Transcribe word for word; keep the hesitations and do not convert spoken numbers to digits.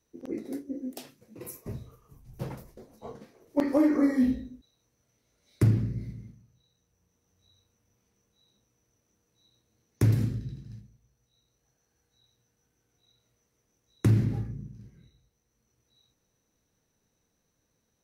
Oi, oi, oi, oi, oi.